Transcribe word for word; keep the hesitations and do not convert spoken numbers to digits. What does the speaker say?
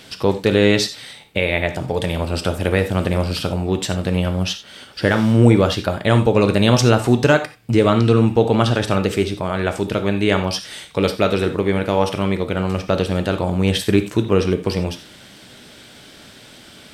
los cócteles, eh, tampoco teníamos nuestra cerveza, no teníamos nuestra kombucha, no teníamos... O sea, era muy básica. Era un poco lo que teníamos en la food truck, llevándolo un poco más al restaurante físico. En la food truck vendíamos con los platos del propio mercado gastronómico, que eran unos platos de metal como muy street food, por eso le pusimos